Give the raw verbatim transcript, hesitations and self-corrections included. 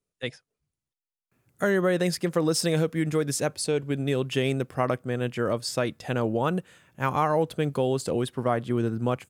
Thanks. All right, everybody. Thanks again for listening. I hope you enjoyed this episode with Neil Jane, the product manager of Site ten oh one. Now, our ultimate goal is to always provide you with as much